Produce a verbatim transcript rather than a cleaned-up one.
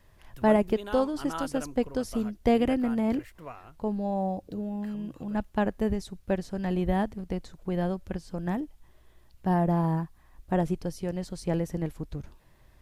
para que todos estos aspectos se integren en él como un, una parte de su personalidad, de su cuidado personal para, para situaciones sociales en el futuro.